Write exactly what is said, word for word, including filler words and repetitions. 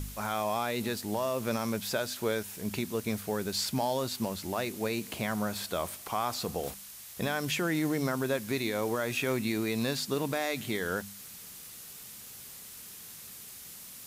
how I just love and I'm obsessed with and keep looking for the smallest, most lightweight camera stuff possible. And I'm sure you remember that video where I showed you in this little bag here